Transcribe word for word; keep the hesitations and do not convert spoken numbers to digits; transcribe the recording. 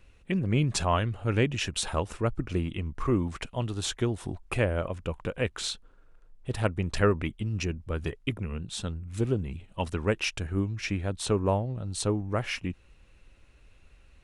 In the meantime, her ladyship's health rapidly improved under the skilful care of Doctor X. It had been terribly injured by the ignorance and villainy of the wretch to whom she had so long and so rashly